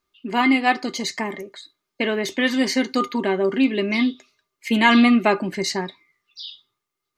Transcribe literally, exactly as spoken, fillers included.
Va negar tots els càrrecs, però després de ser torturada horriblement, finalment va confessar.